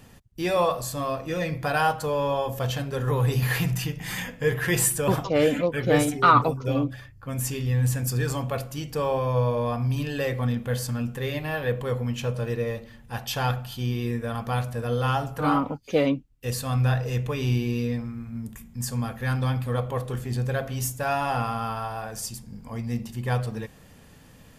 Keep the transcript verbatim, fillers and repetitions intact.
Io, so- io ho imparato facendo errori, quindi per questo, Ok, per ok. questo io Ah, non ok. do consigli, nel senso io sono partito a mille con il personal trainer e poi ho cominciato ad avere acciacchi da una parte e Ah, dall'altra ok. e, sono anda- e poi mh, insomma creando anche un rapporto col fisioterapista, ah, si- ho identificato delle